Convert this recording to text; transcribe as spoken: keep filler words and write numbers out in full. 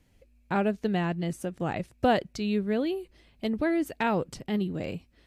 out of the madness of life. But do you really? And where is out anyway?